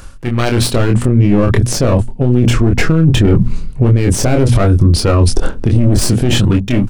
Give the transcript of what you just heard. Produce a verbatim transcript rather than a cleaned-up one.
They might have started from New York itself, only to return to it when they had satisfied themselves that he was sufficiently duped.